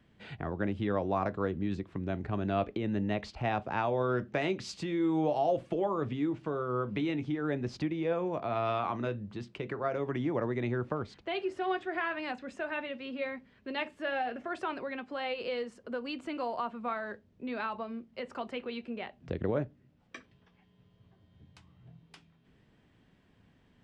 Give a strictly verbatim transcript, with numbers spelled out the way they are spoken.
And we're going to hear a lot of great music from them coming up in the next half hour. Thanks to all four of you for being here in the studio. Uh, I'm going to just kick it right over to you. What are we going to hear first? Thank you so much for having us. We're so happy to be here. The next, uh, the first song that we're going to play is the lead single off of our new album. It's called Take What You Can Get. Take it away.